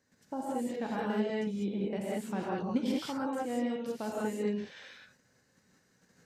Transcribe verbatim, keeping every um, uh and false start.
nutzbar sind für alle, die im besten Fall nicht kommerziell nutzbar sind.